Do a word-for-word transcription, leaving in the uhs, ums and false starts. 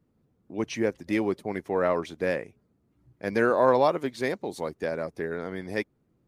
what you have to deal with twenty-four hours a day. And there are a lot of examples like that out there. I mean, heck,